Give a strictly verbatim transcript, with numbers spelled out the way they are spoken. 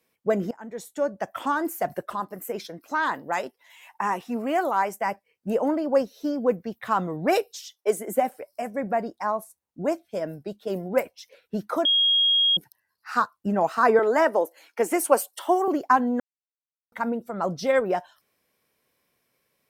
when he understood the concept, the compensation plan, right? Uh, he realized that the only way he would become rich is, is if everybody else with him became rich. He couldn't, ha, you know, higher levels, because this was totally unknown coming from Algeria.